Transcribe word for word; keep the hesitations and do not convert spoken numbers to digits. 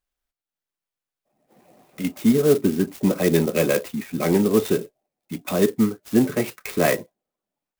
Die Tiere besitzen einen relativ langen Rüssel, die Palpen sind recht klein.